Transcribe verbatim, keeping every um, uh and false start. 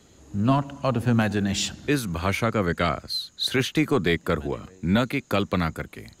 not out of imagination. इस भाषा का विकास सृष्टि को देखकर हुआ, न कि कल्पना करके।